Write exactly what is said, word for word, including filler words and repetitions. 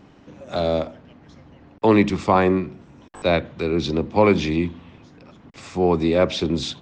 uh, only to find that there is an apology for the absence